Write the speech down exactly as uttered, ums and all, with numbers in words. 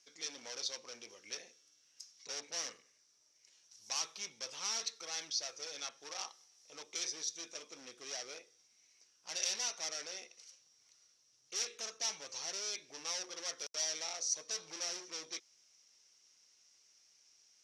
એટલે એનું modus operandi બદલે તો પણ બાકી બધા જ ક્રાઇમ સાથે એના પૂરા એનો કેસ હિસ્ટ્રી તરત નીકળી આવે અને એના કારણે એક કરતાં વધારે ગુનાઓ કરવા ટેવાયેલા સતત ગુનાહિત પ્રવૃત્તિ